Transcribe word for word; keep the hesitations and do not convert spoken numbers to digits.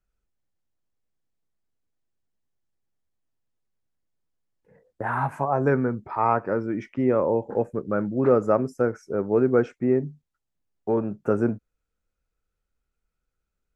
Ja, vor allem im Park. Also ich gehe ja auch oft mit meinem Bruder samstags äh, Volleyball spielen. Und da sind